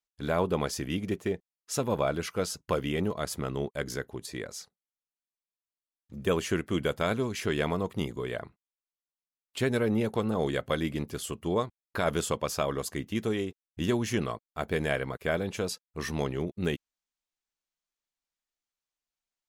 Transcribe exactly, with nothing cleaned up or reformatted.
liaudamas įvykdyti savavališkas pavienių asmenų egzekucijas. Dėl šiurpių detalių šioje mano knygoje. Čia nėra nieko nauja palyginti su tuo, ką viso pasaulio skaitytojai jau žino apie nerimą keliančias žmonių naikinimą.